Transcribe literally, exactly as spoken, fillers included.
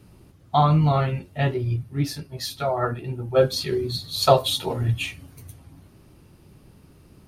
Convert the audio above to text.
Online Eddie recently starred in the web series "Self Storage".